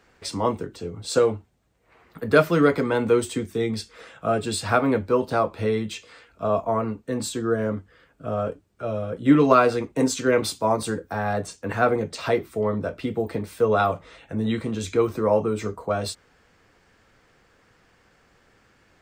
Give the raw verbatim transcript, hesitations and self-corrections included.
next month or two. So I definitely recommend those two things. Uh, just having a built out page uh, on Instagram, uh, uh, utilizing Instagram sponsored ads, and having a type form that people can fill out. And then you can just go through all those requests.